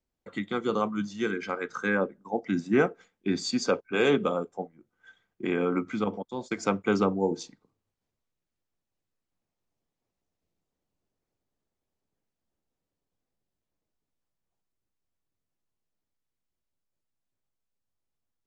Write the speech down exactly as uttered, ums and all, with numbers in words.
Quelqu'un viendra me le dire et j'arrêterai avec grand plaisir. Et si ça plaît, bah, tant mieux. Et euh, le plus important, c'est que ça me plaise à moi aussi, quoi.